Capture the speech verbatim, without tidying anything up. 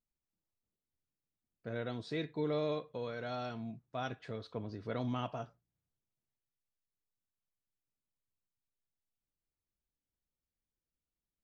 ¿Pero era un círculo o eran parchos como si fuera un mapa?